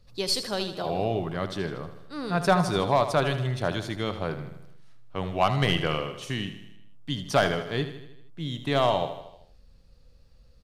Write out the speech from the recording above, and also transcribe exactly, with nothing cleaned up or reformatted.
也是可以的哦。哦，了解了。嗯，那这样子的话，债券听起来就是一个很很完美的去避债的，哎，避掉